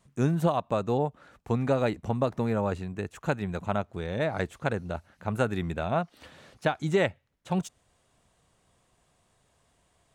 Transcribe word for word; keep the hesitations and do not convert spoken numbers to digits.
은서 아빠도 본가가 범박동이라고 하시는데 축하드립니다. 관악구에. 아이, 축하드립니다. 감사드립니다. 자, 이제 청취